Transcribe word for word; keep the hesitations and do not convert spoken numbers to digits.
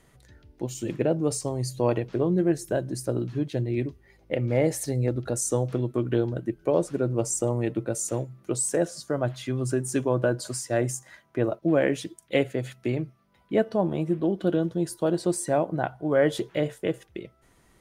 Possui graduação em História pela Universidade do Estado do Rio de Janeiro, é mestre em Educação pelo Programa de Pós-Graduação em Educação, Processos Formativos e Desigualdades Sociais pela U E R J F F P e atualmente doutorando em História Social na U E R J F F P.